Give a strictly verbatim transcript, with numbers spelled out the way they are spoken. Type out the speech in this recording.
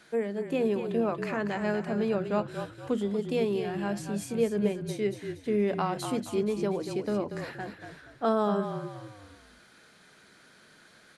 个人的电影我都有看的，还有他们有时候不只是电影啊，还有一系列的美剧，就是啊、呃、续集那些我其实都有看。嗯，